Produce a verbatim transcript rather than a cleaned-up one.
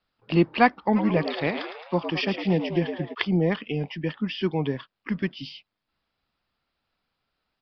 Les plaques ambulacraires portent chacune un tubercule primaire et un tubercule secondaire, plus petit.